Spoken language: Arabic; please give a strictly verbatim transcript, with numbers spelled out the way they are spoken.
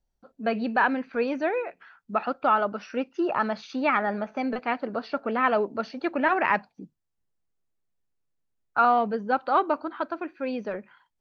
بجيب بقى من الفريزر، بحطه على بشرتي، امشيه على المسام بتاعه البشره كلها، على بشرتي كلها ورقبتي. اه بالظبط، اه بكون حاطاه في الفريزر.